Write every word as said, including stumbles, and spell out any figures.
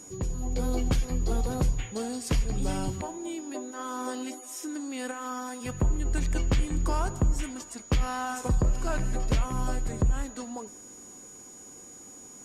Мы с помним имена, лица, номера. Я помню только пин-код, не за мастер-класс. Походка от бедра, это я иду в магазин.